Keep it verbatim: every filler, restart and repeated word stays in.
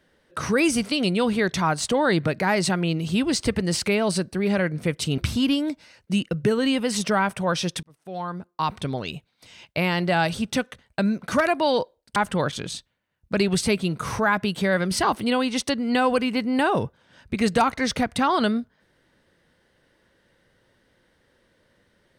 Crazy thing, and you'll hear Todd's story, but guys, I mean, he was tipping the scales at three hundred fifteen, impeding the ability of his draft horses to perform optimally. And uh, he took incredible draft horses, but he was taking crappy care of himself. And, you know, he just didn't know what he didn't know because doctors kept telling him,